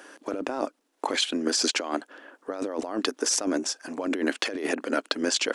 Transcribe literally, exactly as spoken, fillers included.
"What about?" questioned Missus John, rather alarmed at this summons, and wondering if Teddy had been up to mischief.